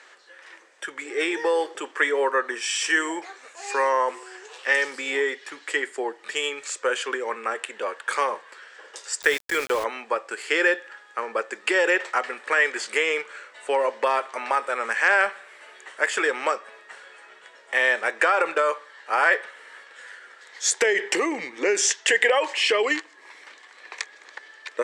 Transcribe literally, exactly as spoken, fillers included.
to be able to pre-order this shoe from N B A two K fourteen, especially on Nike dot com. Stay tuned though, I'm about to hit it, I'm about to get it. I've been playing this game for about a month and a half, actually a month, and I got them though. Alright, stay tuned, let's check it out, shall we?